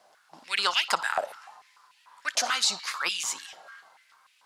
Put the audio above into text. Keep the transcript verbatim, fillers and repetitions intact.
What do you like about it? What drives you crazy?